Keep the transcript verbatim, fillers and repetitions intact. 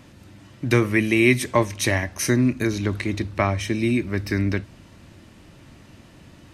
The Village of Jackson is located partially within the